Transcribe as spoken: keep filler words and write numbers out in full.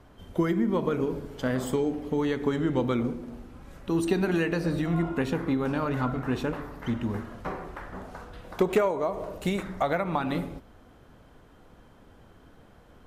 कोई भी बबल हो, चाहे सोप हो या कोई भी बबल हो, तो उसके अंदर लेट अस अज्यूम कि प्रेशर पी वन है और यहाँ पे प्रेशर पी टू है। तो क्या होगा कि अगर हम माने